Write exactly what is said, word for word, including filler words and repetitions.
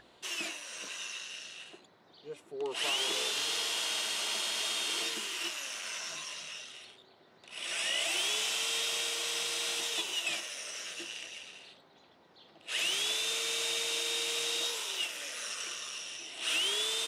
Just four or five.